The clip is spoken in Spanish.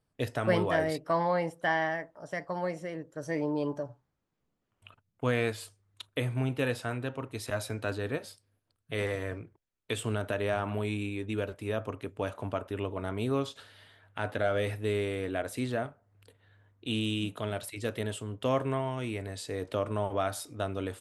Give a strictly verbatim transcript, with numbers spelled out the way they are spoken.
Está muy Cuenta guay. de cómo está, o sea, cómo es el procedimiento. Pues es muy interesante porque se hacen talleres. Eh, es una tarea muy divertida porque puedes compartirlo con amigos a través de la arcilla. Y con la arcilla tienes un torno y en ese torno vas dándole